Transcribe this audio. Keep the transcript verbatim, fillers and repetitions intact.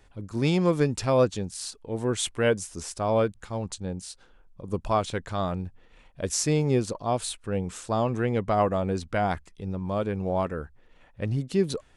A gleam of intelligence overspreads the stolid countenance of the Pasha Khan at seeing his offspring floundering about on his back in the mud and water, and he gives